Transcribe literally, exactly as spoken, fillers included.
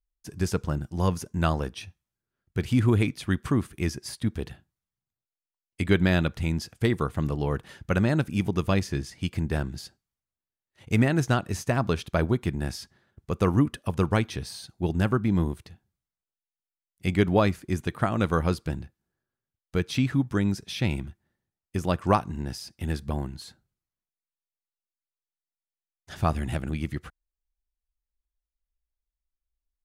discipline loves knowledge, but he who hates reproof is stupid. A good man obtains favor from the Lord, but a man of evil devices he condemns. A man is not established by wickedness, but the root of the righteous will never be moved. A good wife is the crown of her husband, but she who brings shame is like rottenness in his bones. Father in heaven, we give you praise.